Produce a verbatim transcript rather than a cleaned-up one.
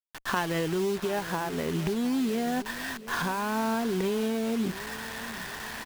Hallelujah, hallelujah, hallelujah.